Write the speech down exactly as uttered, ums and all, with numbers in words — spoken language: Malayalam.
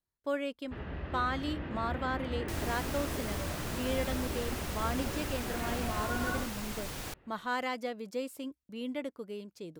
പ്പോഴേക്കും പാലി മാർവാറിലെ റാത്തോർസിന് കീഴടങ്ങുകയും വാണിജ്യകേന്ദ്രമായി മാറുന്നതിന് മുൻപ് മഹാരാജ വിജയ് സിംഗ് വീണ്ടെടുക്കുകയും ചെയ്തു.